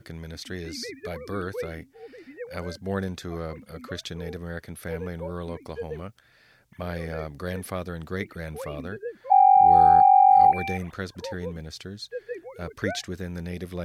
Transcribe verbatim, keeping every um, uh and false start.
ministry is by birth. I I was born into a, a Christian Native American family in rural Oklahoma. My uh, grandfather and great-grandfather were uh, ordained Presbyterian ministers, uh, preached within the native language.